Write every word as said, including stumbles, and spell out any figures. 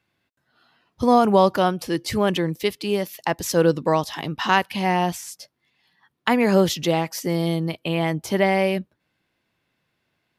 Hello and welcome to the two hundred fiftieth episode of the Brawl Time Podcast. I'm your host, Jackson, and today